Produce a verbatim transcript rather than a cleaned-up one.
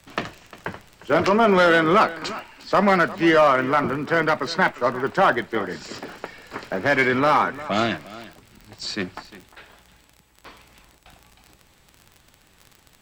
Gentlemen, we're in luck. Someone at D R in London turned up a snapshot of the target building. I've had it enlarged. Fine. Let's see.